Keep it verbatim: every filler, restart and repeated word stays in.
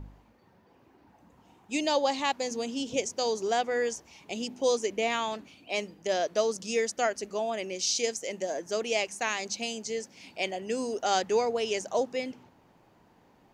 You know what happens when he hits those levers and he pulls it down and the those gears start to go on and it shifts and the zodiac sign changes and a new uh, doorway is opened?